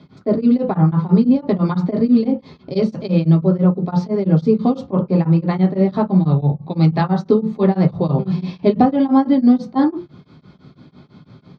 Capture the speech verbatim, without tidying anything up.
terrible para una familia, pero más terrible es eh, no poder ocuparse de los hijos porque la migraña te deja, como comentabas tú, fuera de juego. El padre o la madre no están